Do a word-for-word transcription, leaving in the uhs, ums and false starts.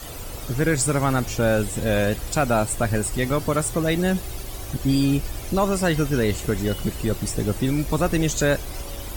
wyreżyserowana przez e, Chada Stahelskiego po raz kolejny i no w zasadzie to tyle, jeśli chodzi o krótki opis tego filmu. Poza tym jeszcze